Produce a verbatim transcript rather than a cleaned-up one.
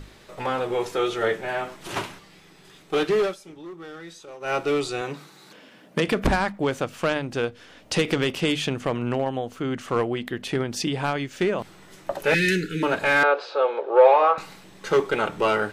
I'm out of both those right now. But I do have some blueberries, so I'll add those in. Make a pact with a friend to take a vacation from normal food for a week or two and see how you feel. Then I'm going to add some raw coconut butter.